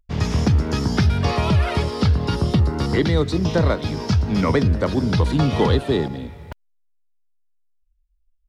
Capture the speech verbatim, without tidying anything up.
eme ochenta Radio, noventa punto cinco F M.